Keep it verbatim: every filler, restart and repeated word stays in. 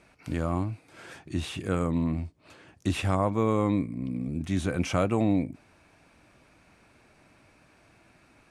Ja, ich, ähm, ich habe diese Entscheidung